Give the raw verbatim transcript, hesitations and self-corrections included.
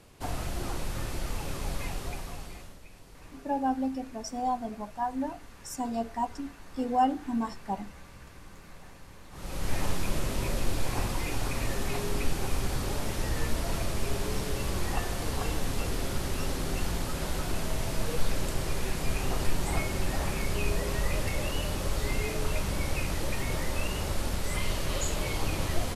Es probable que proceda del vocablo "Sayakatl", igual a máscara.